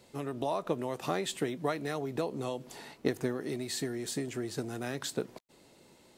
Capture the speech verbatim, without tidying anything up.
hundred block of North High Street. Right now, we don't know if there were any serious injuries in that accident.